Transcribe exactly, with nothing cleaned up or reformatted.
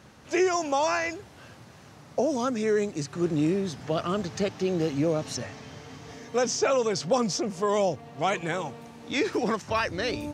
Do you mind? All I'm hearing is good news, but I'm detecting that you're upset. Let's settle this once and for all, right now. You want to fight me?